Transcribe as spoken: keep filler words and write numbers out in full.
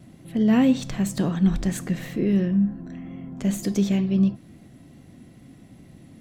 Vielleicht hast du auch noch das Gefühl, dass du dich ein wenig